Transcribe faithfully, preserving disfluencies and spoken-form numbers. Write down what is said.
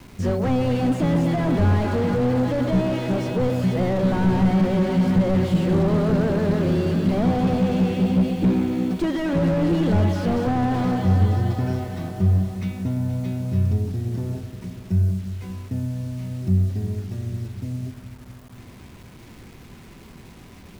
The Wayans says they'll die to rule the day, 'cause with their lives they'll surely pay to the river he loved so well.